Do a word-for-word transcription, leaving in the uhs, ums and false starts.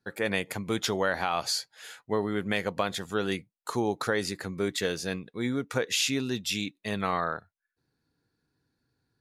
in a kombucha warehouse where we would make a bunch of really cool, crazy kombuchas, and we would put Shilajit in our